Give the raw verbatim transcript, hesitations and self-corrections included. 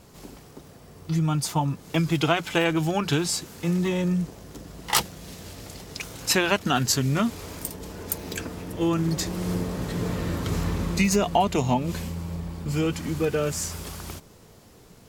wie man es vom M P drei Player gewohnt ist, in den Zigarettenanzünder. Und dieser Autohonk wird über das